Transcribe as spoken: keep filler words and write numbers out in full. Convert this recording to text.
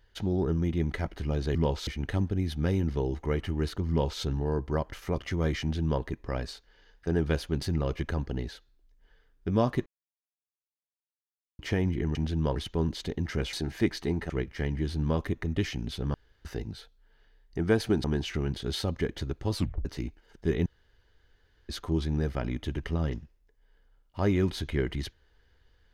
Small and medium capitalization companies may involve greater risk of loss and more abrupt fluctuations in market price than investments in larger companies. The market change in response to interest and fixed income rate changes and market conditions, among other things. Investments in instruments are subject to the possibility that interest is causing their value to decline. High-yield securities